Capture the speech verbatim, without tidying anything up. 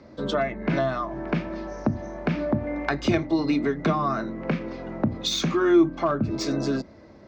right now. I can't believe you're gone. Screw Parkinson's.